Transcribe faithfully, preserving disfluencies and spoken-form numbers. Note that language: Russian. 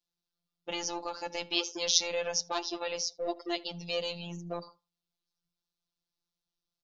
При звуках этой песни шире распахивались окна и двери в избах.